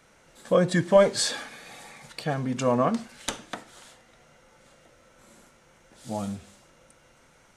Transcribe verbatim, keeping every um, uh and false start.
Point-to points can be drawn on. One,